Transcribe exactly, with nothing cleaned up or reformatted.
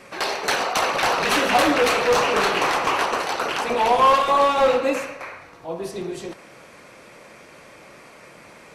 This is how you are supposed to do it. Sing all this. Obviously, we should.